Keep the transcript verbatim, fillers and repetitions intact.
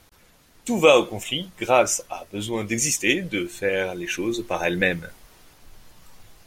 Tout va au conflit grâce à besoin d'exister, de faire les choses par elle-même.